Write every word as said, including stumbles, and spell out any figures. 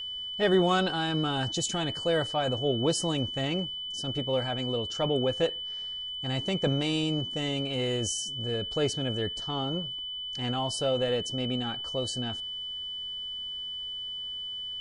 Hey everyone, I'm uh, just trying to clarify the whole whistling thing. Some people are having a little trouble with it, and I think the main thing is the placement of their tongue, and also that it's maybe not close enough